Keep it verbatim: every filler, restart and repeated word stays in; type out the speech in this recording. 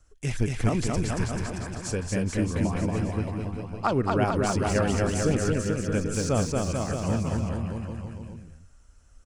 If it comes to this, said Vancouver mildly, I would rather see Harry Harry than the son.